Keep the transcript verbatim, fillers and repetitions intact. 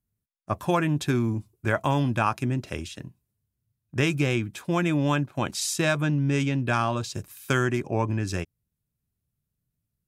according to their own documentation, they gave twenty-one point seven million dollars to thirty organizations.